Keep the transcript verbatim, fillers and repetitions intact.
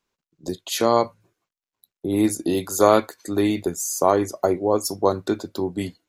The shop is exactly the size I always wanted it to be.